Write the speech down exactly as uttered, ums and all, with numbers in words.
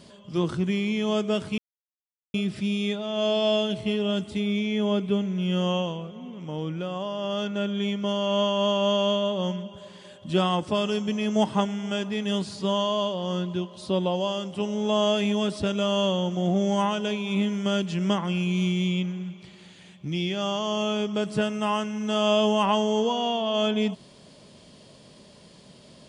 ذخري وذخي في آخرتي ودنياي مولانا الإمام جعفر بن محمد الصادق صلوات الله وسلامه عليهم أجمعين نيابة عنا وعن والد